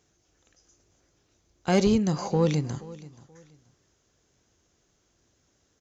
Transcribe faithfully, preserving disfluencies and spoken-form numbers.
арина холина